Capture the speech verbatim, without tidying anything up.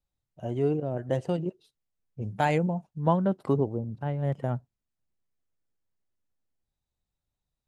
Ở dưới ờ, đa số dưới miền Tây đúng không? Món đó của thuộc về miền Tây hay sao?